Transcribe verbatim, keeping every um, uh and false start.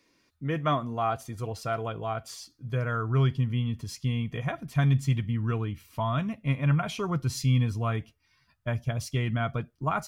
mid-mountain lots, these little satellite lots that are really convenient to skiing, they have a tendency to be really fun. And, and I'm not sure what the scene is like at Cascade, Matt, but lots